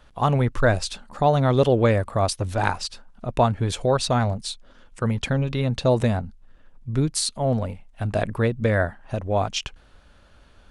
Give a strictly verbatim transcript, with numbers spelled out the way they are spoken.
On we pressed, crawling our little way across the vast, upon whose hoar silence, from eternity until then, Boots only and that great bear had watched.